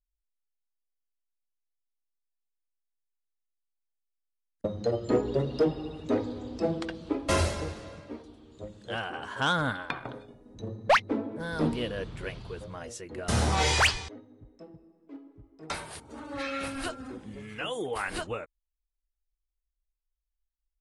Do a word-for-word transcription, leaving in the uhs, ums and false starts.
Aha! I'll get a drink with my cigar. No one will.